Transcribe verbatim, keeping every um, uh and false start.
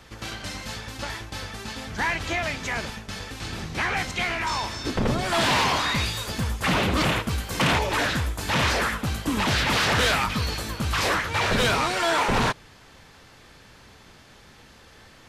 Try to kill each other. Now let's get it on. Yeah. Yeah.